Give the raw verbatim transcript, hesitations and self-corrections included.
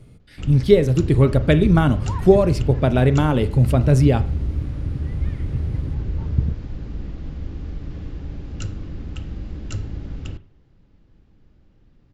In chiesa tutti col cappello in mano, fuori si può parlare male e con fantasia.